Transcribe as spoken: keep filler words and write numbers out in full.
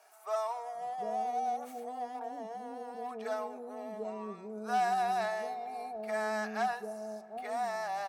فروجهم ذلك أزكى